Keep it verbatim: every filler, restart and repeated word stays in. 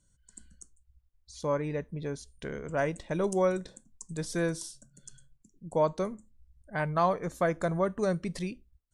sorry, let me just uh, write hello world. This is Gautam, and now if I convert to M P three,